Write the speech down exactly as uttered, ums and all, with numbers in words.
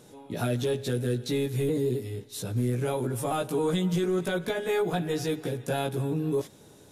يا ججد الجفه سمير الفاتو هنجرو تكلي ونسكتاتهم